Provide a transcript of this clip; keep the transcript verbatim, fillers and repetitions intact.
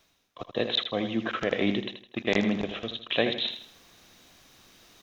But that's why you created the game in the first place?